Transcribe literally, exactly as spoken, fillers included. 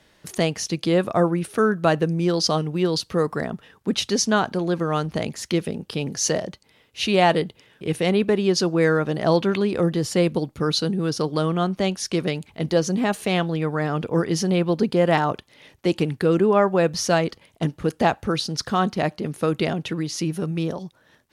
thanks to give are referred by the Meals on Wheels program, which does not deliver on Thanksgiving, King said. She added, if anybody is aware of an elderly or disabled person who is alone on Thanksgiving and doesn't have family around or isn't able to get out, they can go to our website and put that person's contact info down to receive a meal.